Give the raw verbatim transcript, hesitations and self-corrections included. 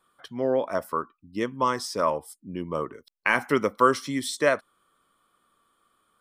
moral effort, give myself new motives. After the first few steps,